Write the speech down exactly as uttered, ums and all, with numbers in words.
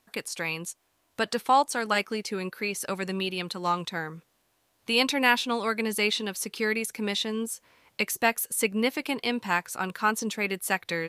market strains, but defaults are likely to increase over the medium to long term. The International Organization of Securities Commissions expects significant impacts on concentrated sectors